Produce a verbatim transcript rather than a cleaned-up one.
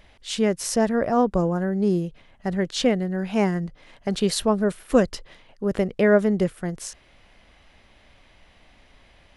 She had set her elbow on her knee and her chin in her hand, and she swung her foot with an air of indifference.